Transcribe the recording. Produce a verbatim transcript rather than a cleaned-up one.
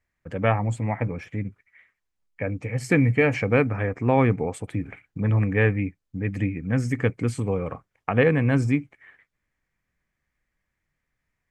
بتابعها موسم واحد وعشرين. كان تحس إن فيها شباب هيطلعوا يبقوا أساطير، منهم جافي بدري. الناس دي كانت لسه صغيرة. حاليا الناس دي